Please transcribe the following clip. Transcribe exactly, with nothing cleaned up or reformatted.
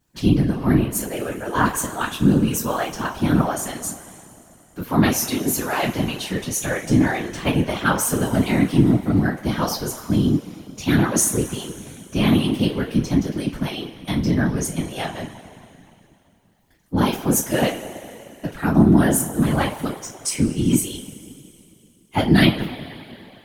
came in the morning so they would relax and watch movies while I taught piano lessons. Before my students arrived, I made sure to start dinner and tidy the house so that when Aaron came home from work, the house was clean, Tanner was sleeping, Danny and Kate were contentedly playing, and dinner was in the oven. Life was good. The problem was my life looked too easy. At night,